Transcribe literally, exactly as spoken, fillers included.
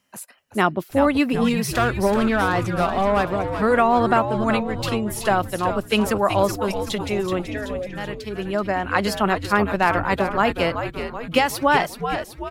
Now, before you you start rolling your eyes and go, oh, I've heard all about the morning routine stuff and all the things that we're all supposed to do and meditating, yoga, and I just don't have time for that or I don't like it. Guess what?